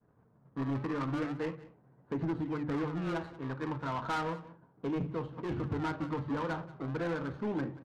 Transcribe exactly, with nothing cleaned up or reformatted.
del Ministerio de Ambiente, seiscientos cincuenta y dos días en lo que hemos trabajado en estos ejes temáticos, y ahora un breve resumen